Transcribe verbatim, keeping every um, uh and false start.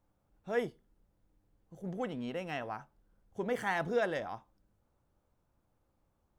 เฮ้ยคุณพูดอย่างนี้ได้ไงวะคุณไม่แคร์เพื่อนเลยเหรอ